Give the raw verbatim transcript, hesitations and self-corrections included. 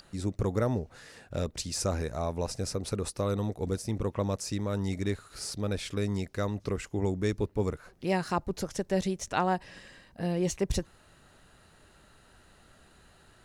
programu přísahy a vlastně jsem se dostal jenom k obecným proklamacím a nikdy jsme nešli nikam trošku hlouběji pod povrch. Já chápu, co chcete říct, ale jestli před